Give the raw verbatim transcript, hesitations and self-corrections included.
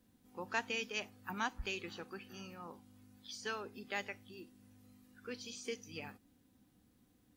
ご家庭で余っている食品を寄贈いただき、福祉施設や